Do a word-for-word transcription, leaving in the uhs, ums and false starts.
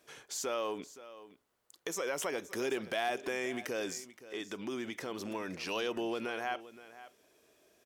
So, it's like that's like a good and bad thing because it, the movie becomes more enjoyable when that happens.